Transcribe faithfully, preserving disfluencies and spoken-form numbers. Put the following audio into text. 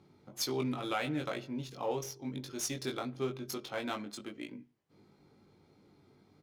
Aktionen alleine reichen nicht aus, um interessierte Landwirte zur Teilnahme zu bewegen.